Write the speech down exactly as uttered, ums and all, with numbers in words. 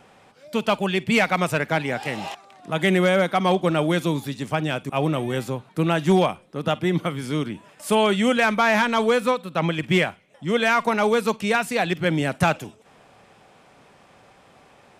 tutakulipia kama serikali ya Kenya. Lakini wewe kama uko na uwezo usijifanye ati hauna uwezo. Tunajua, tutapima vizuri. So yule ambaye hana uwezo tutamlipia. Yule ako na uwezo kiasi alipe mia tatu.